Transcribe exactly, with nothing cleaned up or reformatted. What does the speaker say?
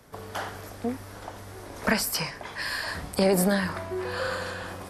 Прости, я ведь знаю.